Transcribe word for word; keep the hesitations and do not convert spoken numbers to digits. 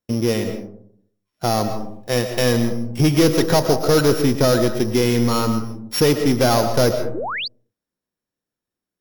game. Um, and, and he gets a couple courtesy targets a game on safety valve type